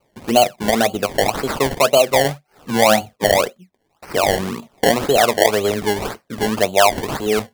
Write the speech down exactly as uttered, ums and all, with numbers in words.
you know, may not be the fastest first step out there. Yeah, but um, honestly, out of all the Rangers games I've watched this year,